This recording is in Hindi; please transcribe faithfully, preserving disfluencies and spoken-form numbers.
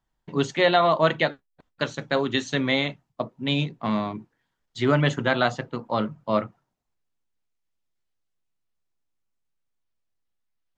उसके अलावा और क्या कर सकता हूँ जिससे मैं अपनी अ, जीवन में सुधार ला सकता हूँ? और और